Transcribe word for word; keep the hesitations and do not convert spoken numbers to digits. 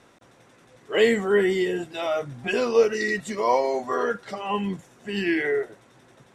Bravery is the ability to overcome fear.